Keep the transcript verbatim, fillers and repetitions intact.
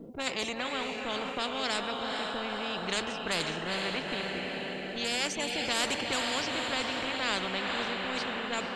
Ele não é um solo favorável a construções de grandes prédios, grandes edifícios. E essa é a cidade que tem um monte de prédio inclinado, né? Inclusive, o risco de